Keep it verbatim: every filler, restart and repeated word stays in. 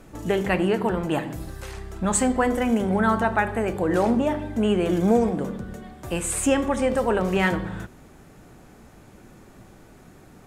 del Caribe colombiano. No se encuentra en ninguna otra parte de Colombia ni del mundo. Es cien por ciento colombiano.